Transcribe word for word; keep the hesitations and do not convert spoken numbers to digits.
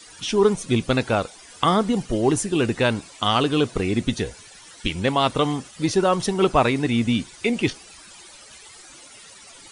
Insurance വിൽപ്പനക്കാർ ആദ്യം പോളിസികൾ എടുക്കാൻ ആളുകളെ പ്രേരിപ്പിച്ച് പിന്നെ മാത്രം വിശദാംശങ്ങൾ പറയുന്ന രീതി എനിക്കിഷ്ടം.